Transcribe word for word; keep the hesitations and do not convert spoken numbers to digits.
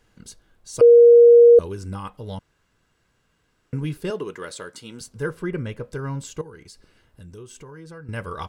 is not along. When we fail to address our teams, they're free to make up their own stories, and those stories are never